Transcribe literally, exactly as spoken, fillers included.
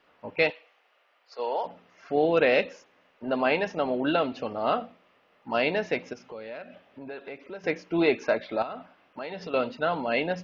okay, so four X இந்த minus நம்ம உள்ள அமிச்சோம்னா மைனஸ் எக்ஸ் ஸ்கொயர், இந்த X plus X two X ஆக்சுவலா மைனஸ் உள்ள வந்துச்சுன்னா மைனஸ்